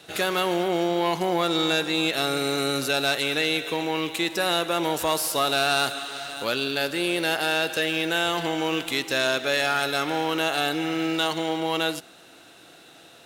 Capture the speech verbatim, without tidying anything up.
كَمًا وَهُوَ الَّذِي أَنزَلَ إِلَيْكُمُ الْكِتَابَ مُفَصَّلًا وَالَّذِينَ آتَيْنَاهُمُ الْكِتَابَ يَعْلَمُونَ أَنَّهُ مُنَزَّلٌ